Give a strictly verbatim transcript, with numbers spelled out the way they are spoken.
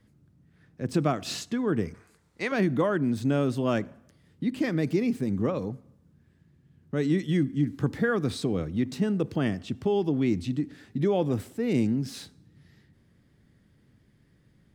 It's about stewarding. Anybody who gardens knows, like, you can't make anything grow, right? You you you prepare the soil, you tend the plants, you pull the weeds, you do you do all the things,